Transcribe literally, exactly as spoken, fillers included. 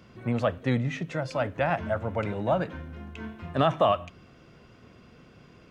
And he was like, dude, you should dress like that. Everybody will love it. And I thought,